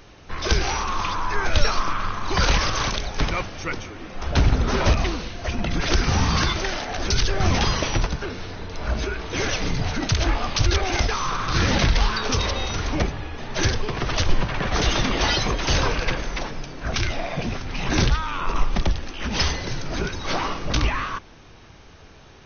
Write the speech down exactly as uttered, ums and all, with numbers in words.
Enough treachery.